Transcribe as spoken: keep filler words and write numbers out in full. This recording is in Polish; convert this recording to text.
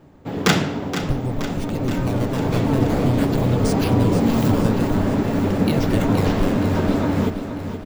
Próbowałeś kiedyś malować kilogramowym tonem skrzyni z dwóch. Jeszcze nie.